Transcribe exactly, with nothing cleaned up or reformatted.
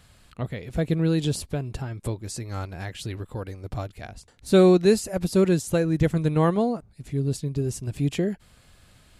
Okay, if I can really just spend time focusing on actually recording the podcast. So this episode is slightly different than normal if you're listening to this in the future.